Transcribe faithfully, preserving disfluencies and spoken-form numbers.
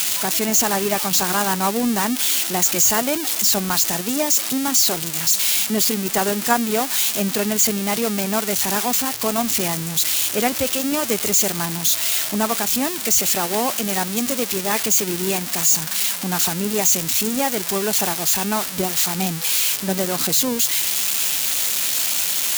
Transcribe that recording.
ocasiones a la vida consagrada no abundan, las que salen son más tardías y más sólidas. Nuestro invitado, en cambio, entró en el Seminario Menor de Zaragoza con once años. Era el pequeño de tres hermanos. Una vocación que se fraguó en el ambiente de piedad que se vivía en casa. Una familia sencilla del pueblo zaragozano de Alfamén, donde don Jesús